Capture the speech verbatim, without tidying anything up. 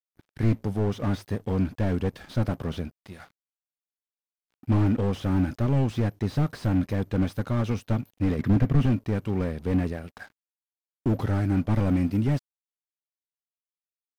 riippuvuusaste on täydet sata prosenttia. Maanosan talousjätti Saksan käyttämästä kaasusta neljäkymmentä prosenttia tulee Venäjältä. Ukrainan parlamentin jäsen